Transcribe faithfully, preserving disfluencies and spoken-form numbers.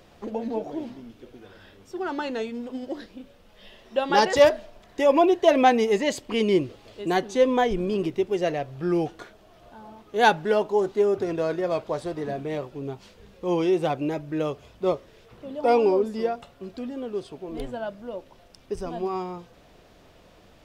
Bomoko. Soko na mai na dans ma tête, tu es tellement les esprits nin. Na tie mai mingi te pose la bloc. Et à bloc au te auto dans les poissons de la mer kuna. Oh, ils ont na bloc. Donc tango lia, ntuli na lo soko. Mais à la bloc. Et ça moi